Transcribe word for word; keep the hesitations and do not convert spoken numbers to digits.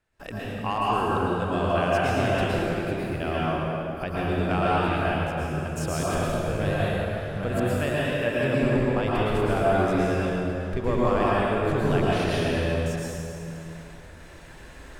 offer a limo landscape, you know, I knew the value of that, and so I took it, right? But it's that, that people might do it for that reason. People are buying collections.